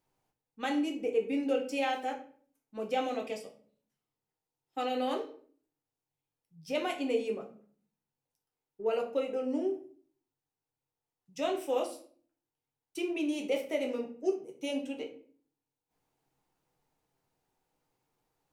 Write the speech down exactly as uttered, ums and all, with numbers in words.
mandidde e bindol théâtre mo jamono keso hono noon jema ina yima wala koyɗol nungu John Foss timmini deftere mum ɓurɗe tengtude